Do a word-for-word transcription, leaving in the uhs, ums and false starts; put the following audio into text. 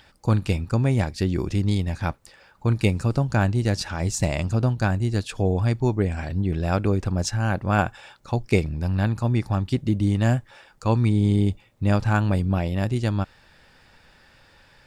คนเก่งก็ไม่อยากจะอยู่ที่นี่นะครับคนเก่งเขาต้องการที่จะฉายแสงเขาต้องการที่จะโชว์ให้ผู้บริหารอยู่แล้วโดยธรรมชาติว่าเขาเก่งดังนั้นเขามีความคิดดีๆนะเขามีแนวทางใหม่ๆนะที่จะมา